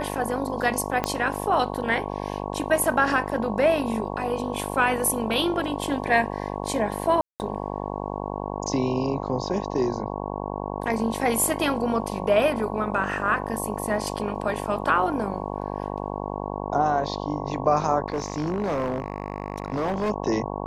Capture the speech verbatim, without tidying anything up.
fazer uns lugares pra tirar foto, né? Tipo essa barraca do beijo, aí a gente faz assim bem bonitinho pra tirar foto. Sim, com certeza. A gente faz isso. Você tem alguma outra ideia de alguma barraca assim que você acha que não pode faltar ou não? Ah, acho que de barraca assim não. Não vou ter.